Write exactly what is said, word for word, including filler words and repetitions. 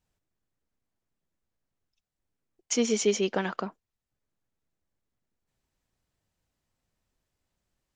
Sí, sí, sí, sí, conozco.